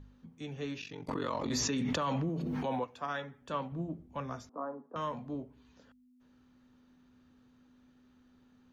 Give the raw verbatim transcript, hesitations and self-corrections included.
In Haitian Creole, you say tambour one more time, tambour one last time, tambour.